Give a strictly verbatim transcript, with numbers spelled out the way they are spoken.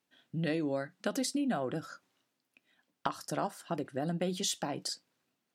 Nee hoor, dat is niet nodig. Achteraf had ik wel een beetje spijt.